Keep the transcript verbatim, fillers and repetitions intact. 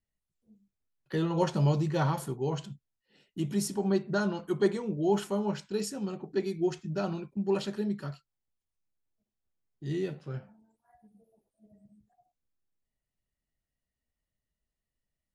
Porque ele não gosta mal de garrafa, eu gosto. E principalmente Danone. Eu peguei um gosto, faz umas três semanas que eu peguei gosto de Danone com bolacha creme caqui. E, rapaz.